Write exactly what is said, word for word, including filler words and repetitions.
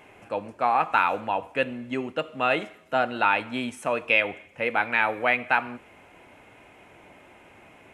cũng có tạo một kênh YouTube mới tên là Di Soi Kèo. Thì bạn nào quan tâm